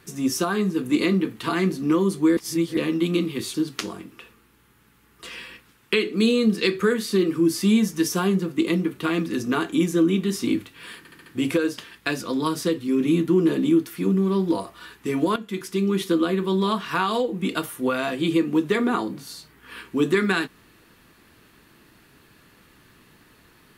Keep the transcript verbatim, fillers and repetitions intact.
The signs of the end of times knows where standing in history is blind. It means a person who sees the signs of the end of times is not easily deceived. Because, as Allah said, يُرِيدُونَ لِيُطْفِئُوا نُورَ اللَّهِ. They want to extinguish the light of Allah. How? بِأَفْوَاهِهِمْ. With their mouths. With their mouths.